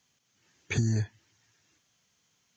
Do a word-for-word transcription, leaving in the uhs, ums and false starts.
P